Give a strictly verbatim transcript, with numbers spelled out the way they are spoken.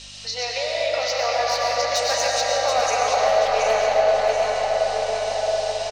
J'ai ri quand j'étais en Algérie, parce que je passais beaucoup de temps avec